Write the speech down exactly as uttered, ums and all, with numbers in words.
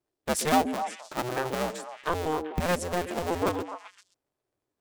بسیار خوش، کاملا درست، اما پرسپکتیو من